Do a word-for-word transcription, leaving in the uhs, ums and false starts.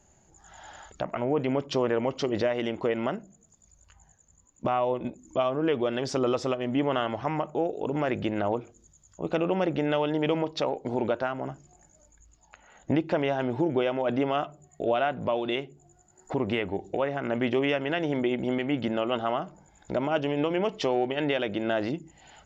tam an wodi mocco nder moccoɓe jahilin ko en man ɓawo ɓawo nulego annabi sallallahu alaihi wasallam en mbimo na Muhammad o oɗon mari ginnawol o kadi oɗon mari ginnawol ni miɗon mocca o mi hurgatamo na ndikka mi yaha mi hurgoyamo adima o wala bawɗe hurgego o wari annabijo wiya mi nani himɓe himɓe mbi ginnawol on hama ngam majum min ɗo mi moccowo mi andi ala ginnaji